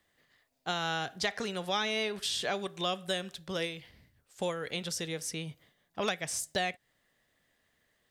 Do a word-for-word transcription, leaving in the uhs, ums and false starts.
Uh, Jacqueline Ovalle, which I would love them to play for Angel City F C. I would like a stack.